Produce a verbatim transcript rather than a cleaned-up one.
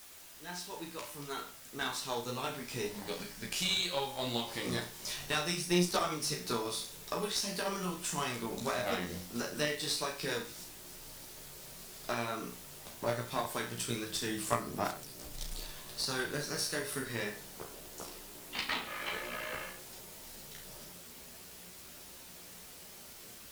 And that's what we got from that mouse hole, the library key. We've got the, the key of unlocking. Yeah. Now these these diamond tip doors, I would say diamond or triangle, whatever. Triangle. They're just like a um, like a pathway between the two, front and back. So let's let's go through here.